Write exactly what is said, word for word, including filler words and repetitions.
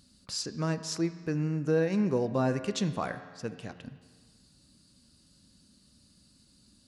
"It might sleep in the ingle by the kitchen fire," said the captain.